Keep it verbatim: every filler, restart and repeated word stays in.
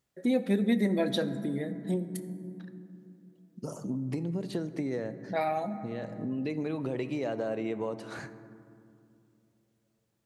है, फिर भी दिन भर चलती है। दिन भर चलती है? हाँ। या देख, मेरे को घड़ी की याद आ रही है बहुत।